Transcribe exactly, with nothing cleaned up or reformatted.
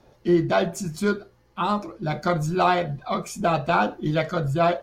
et d'altitude entre la cordillère occidentale et la cordillère